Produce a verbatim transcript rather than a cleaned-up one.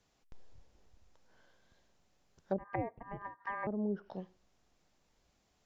опять мормышку